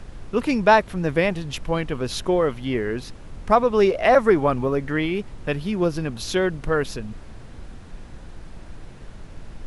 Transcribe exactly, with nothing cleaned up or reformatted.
Looking back from the vantage point of a score of years, probably everyone will agree that he was an absurd person.